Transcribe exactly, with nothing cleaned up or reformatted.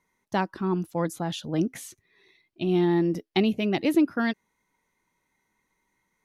dot com forward slash links. And anything that isn't current